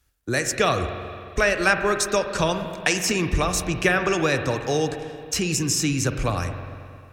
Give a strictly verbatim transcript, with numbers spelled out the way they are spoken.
Let's go. Play at ladbrokes dot com, eighteen plus, be gamble aware dot org, T's and C's apply.